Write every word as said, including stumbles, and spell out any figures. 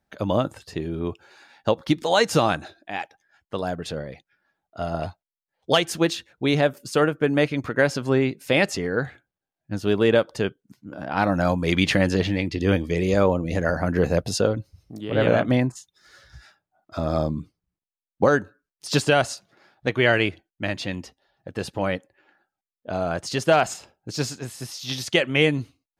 a month to help keep the lights on at the laboratory. Uh, lights, which we have sort of been making progressively fancier as we lead up to, I don't know, maybe transitioning to doing video when we hit our hundredth episode, yeah. whatever that means. Um, word. It's just us. I think we already mentioned at this point. Uh, it's just us. It's just, it's just, you just get me in